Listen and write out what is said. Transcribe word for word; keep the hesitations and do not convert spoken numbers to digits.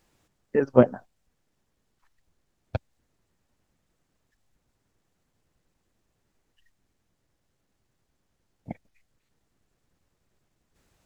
Es buena.